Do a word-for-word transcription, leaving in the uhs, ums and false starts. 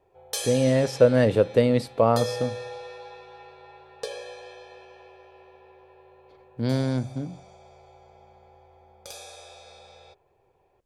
Tem essa, né? Já tem o espaço. Uhum.